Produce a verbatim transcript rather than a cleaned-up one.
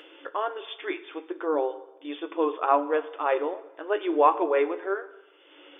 You're on the streets with the girl. Do you suppose I'll rest idle and let you walk away with her?